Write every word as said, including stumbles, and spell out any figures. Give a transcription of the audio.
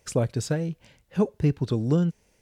like to say, help people to learn